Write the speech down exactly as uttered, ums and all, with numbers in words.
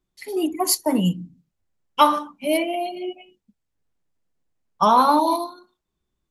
確かに、確かに。あ、へえ。ああ。